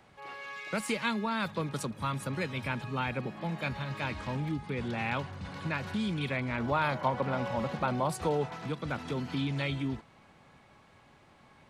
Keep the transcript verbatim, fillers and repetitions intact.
รัสเซียอ้างว่าตนประสบความสำเร็จในการทำลายระบบป้องกันทางอากาศของยูเครนแล้วขณะที่มีรายงานว่ากองกำลังของรัฐบาลมอสโกยกระดับโจมตีในยู